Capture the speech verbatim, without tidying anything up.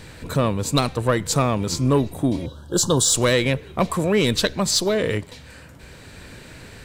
Come, it's not the right time. It's no cool. It's no swagging. I'm Korean. Check my swag.